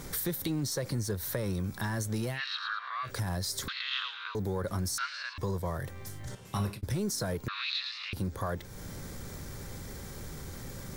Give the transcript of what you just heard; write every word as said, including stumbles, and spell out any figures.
fifteen seconds of fame as the ad broadcast billboard on Sunset Boulevard. On the campaign site, taking part